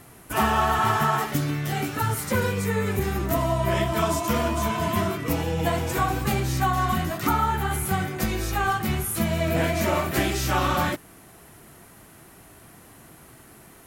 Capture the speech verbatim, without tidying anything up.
Make us turn to you, Lord. Make us turn to you, Lord. Let your face shine upon us and we shall be saved. Let your face shine.